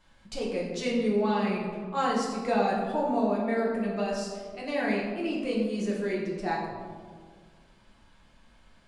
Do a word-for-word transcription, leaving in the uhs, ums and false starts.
take a genuine, honest-to-God, homo Americanibus, and there ain't anything he's afraid to tackle.